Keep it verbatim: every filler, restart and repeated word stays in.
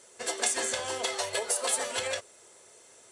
Precisão, vamos conseguir.